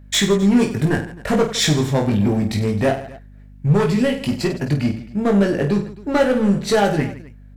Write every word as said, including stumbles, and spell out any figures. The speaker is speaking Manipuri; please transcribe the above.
ꯁꯨꯕ ꯃꯤꯑꯣꯏ ꯑꯗꯨꯅ ꯊꯕꯛ ꯁꯨꯕ ꯐꯥꯎꯕ ꯂꯣꯏꯗ꯭ꯔꯤꯉꯩꯗ ꯃꯣꯗ꯭ꯌꯨꯂꯔ ꯀꯤꯆꯟ ꯑꯗꯨꯒꯤ ꯃꯃꯜ ꯑꯗꯨ ꯃꯔꯝ ꯆꯥꯗ꯭ꯔꯦ꯫